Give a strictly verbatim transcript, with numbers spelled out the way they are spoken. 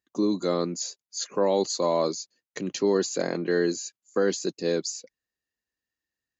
glue guns, scroll saws, contour sanders, versatips,